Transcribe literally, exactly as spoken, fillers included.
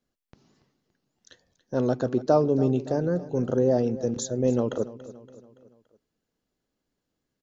En la capital dominicana conreà intensament el retrat.